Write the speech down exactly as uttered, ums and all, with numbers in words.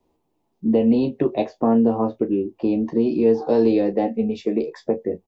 The need to expand the hospital came three years earlier than initially expected.